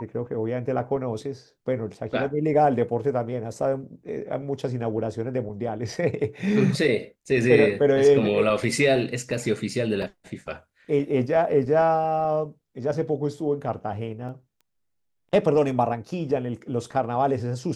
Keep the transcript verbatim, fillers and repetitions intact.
que creo que obviamente la conoces. Bueno, aquí en mi Claro. liga del deporte también ha estado en, eh, en muchas inauguraciones de mundiales. Mm, Sí, sí, sí, Pero, pero es eh, como la eh, oficial, es casi oficial de la FIFA. eh, ella, ella, ella hace poco estuvo en Cartagena, eh, perdón, en Barranquilla, en el- los carnavales, esa es su